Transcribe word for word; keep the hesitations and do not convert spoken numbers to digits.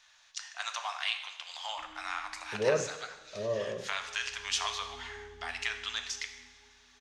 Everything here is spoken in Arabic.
انا طبعا اي كنت منهار، انا هطلع كبار. هتهزق بقى. اه. ففضلت مش عاوز اروح. بعد كده ادونا السكيب.